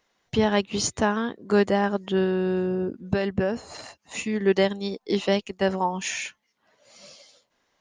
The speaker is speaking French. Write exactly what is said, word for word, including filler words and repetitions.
Pierre-Augustin Godard de Belleboeuf fut le dernier évêque d'Avranches.